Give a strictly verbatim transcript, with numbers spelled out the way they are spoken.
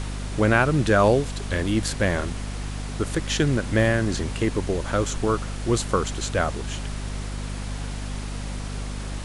When Adam delved and Eve span, the fiction that man is incapable of housework was first established.